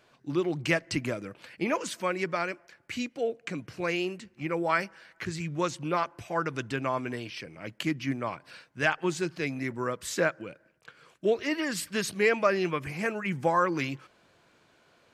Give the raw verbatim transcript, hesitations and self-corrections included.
little get-together. You know what's funny about it? People complained. You know why? Because he was not part of a denomination. I kid you not. That was the thing they were upset with. Well, it is this man by the name of Henry Varley